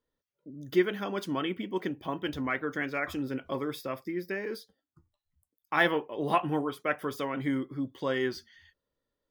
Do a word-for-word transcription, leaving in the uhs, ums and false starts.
given how much money people can pump into microtransactions and other stuff these days, I have a, a lot more respect for someone who who plays